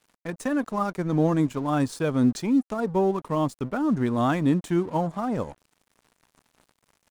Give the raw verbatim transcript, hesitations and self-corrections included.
At ten o'clock in the morning, July seventeenth, I bowl across the boundary line into Ohio.